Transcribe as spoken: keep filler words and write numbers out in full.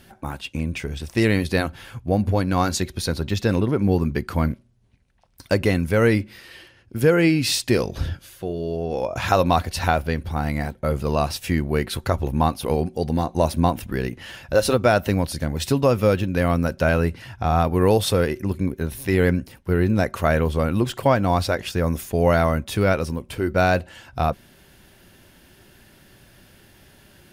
much interest. Ethereum is down one point nine six percent, so just down a little bit more than Bitcoin. Again, very, very still for how the markets have been playing out over the last few weeks or couple of months or, or the mo- last month, really. That's not a bad thing once again. We're still divergent there on that daily. Uh, we're also looking at Ethereum. We're in that cradle zone. It looks quite nice, actually, on the four hour and two hour. It doesn't look too bad. Uh,